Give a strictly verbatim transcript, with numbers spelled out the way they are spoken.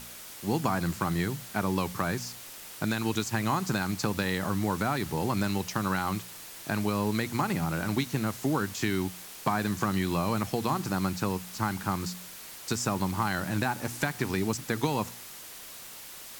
We'll buy them from you at a low price, and then we'll just hang on to them till they are more valuable, and then we'll turn around and we'll make money on it. And we can afford to buy them from you low and hold on to them until time comes to sell them higher. And that effectively was their goal of